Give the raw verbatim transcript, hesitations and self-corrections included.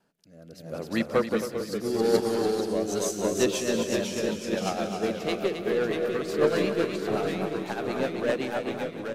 And it's a repurposed school, as well as this position, and uh, they take it very personally, uh, having it ready, having it ready.